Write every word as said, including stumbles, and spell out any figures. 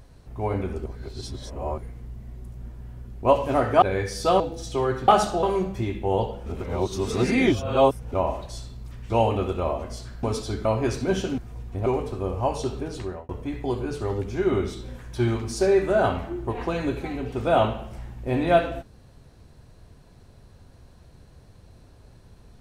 going to the door. This is dog. Well, in our day, some story to some people, these dogs, going to the dogs, was to go his mission, go to the house of Israel, the people of Israel, the Jews, to save them, proclaim the kingdom to them, and yet